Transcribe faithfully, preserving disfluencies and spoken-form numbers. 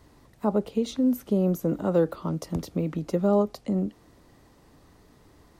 Applications, games, and other content may be developed in